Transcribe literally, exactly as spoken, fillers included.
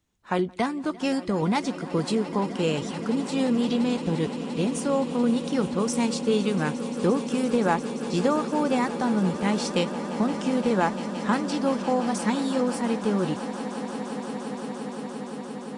ハルタンド級と同じくごじゅう口径 ひゃくにじゅうミリメートル 連装砲にきを搭載しているが、同級では自動砲であったのに対して、本級では半自動砲が採用されており、